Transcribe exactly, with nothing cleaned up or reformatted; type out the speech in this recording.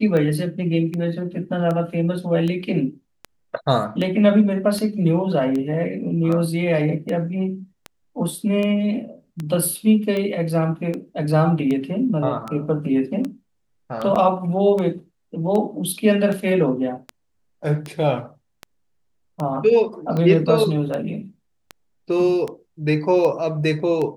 की वजह से, अपने गेम की वजह से वो कितना ज्यादा फेमस हुआ है। लेकिन हाँ लेकिन अभी मेरे पास एक न्यूज आई है। हाँ न्यूज ये आई है कि अभी उसने दसवीं के एग्जाम के एग्जाम दिए थे, हाँ मतलब हाँ पेपर दिए थे। तो हाँ। अब वो वो उसके अंदर फेल हो गया। अच्छा। हाँ, तो अभी ये मेरे तो पास न्यूज आई है। तो देखो, अब देखो,